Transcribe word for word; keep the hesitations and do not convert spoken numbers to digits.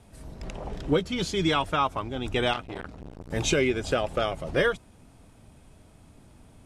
Wait till you see the alfalfa. I'm going to get out here and show you this alfalfa. There's